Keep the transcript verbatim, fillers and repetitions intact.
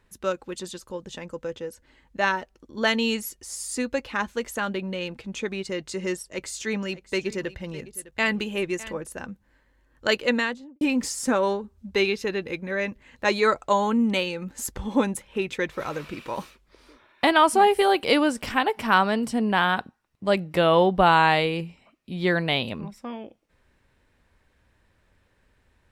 book, which is just called The Schenkel Butchers, that Lenny's super Catholic sounding name contributed to his extremely, extremely bigoted opinions bigoted and behaviors and- towards them. Like, imagine being so bigoted and ignorant that your own name spawns hatred for other people. And also, I feel like it was kind of common to not, like, go by your name. Also,